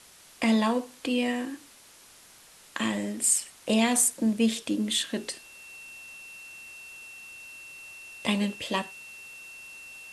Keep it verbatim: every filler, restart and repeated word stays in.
erlaub dir als ersten wichtigen Schritt deinen Platz